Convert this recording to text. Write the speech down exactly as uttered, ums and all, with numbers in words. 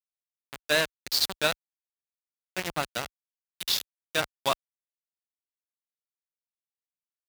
frère Suga Yamada Ishikawa